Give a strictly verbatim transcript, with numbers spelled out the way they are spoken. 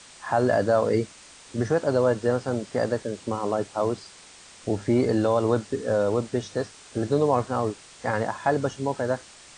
حل اداة وايه، بشويه ادوات زي مثلا في اداه كان اسمها لايت هاوس، وفي اللي هو الويب آه، ويب بيج تيست. الاثنين دول معروفين قوي، يعني حل باش الموقع ده